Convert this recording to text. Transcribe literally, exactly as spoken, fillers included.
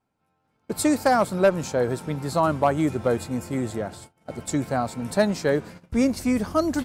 The two thousand eleven show has been designed by you, the boating enthusiasts. At the two thousand ten show, we interviewed hundreds